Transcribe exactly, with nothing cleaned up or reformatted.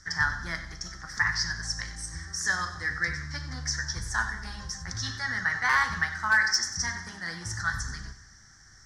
Yet they take up a fraction of the space. So they're great for picnics, for kids' soccer games. I keep them in my bag, in my car. It's just the type of thing that I use constantly.